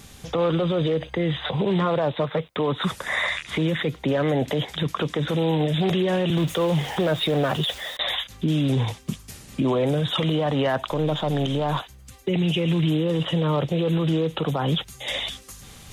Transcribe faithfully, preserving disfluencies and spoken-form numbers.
Todos los oyentes, un abrazo afectuoso. Sí, efectivamente, yo creo que es un, es un día de luto nacional y, y bueno, solidaridad con la familia de Miguel Uribe, del senador Miguel Uribe Turbay.